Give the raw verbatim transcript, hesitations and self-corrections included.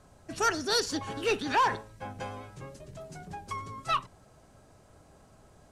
For this, you